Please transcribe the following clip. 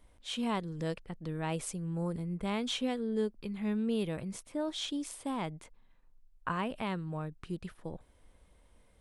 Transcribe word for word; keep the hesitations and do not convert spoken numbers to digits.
She had looked at the rising moon, and then she had looked in her mirror, and still she said, "I am more beautiful."